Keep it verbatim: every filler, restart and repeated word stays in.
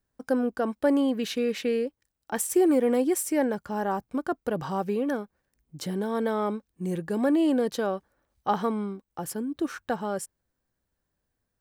अस्माकं कम्पनीविशेषे अस्य निर्णयस्य नकारात्मकप्रभावेण, जनानां निर्गमनेन च अहम् असन्तुष्टः अस्मि।